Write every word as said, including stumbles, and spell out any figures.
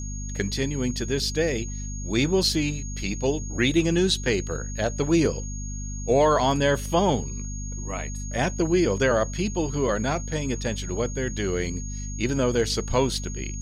Continuing to this day, we will see people reading a newspaper at the wheel or on their phone. Right. At the wheel. There are people who are not paying attention to what they're doing, even though they're supposed to be.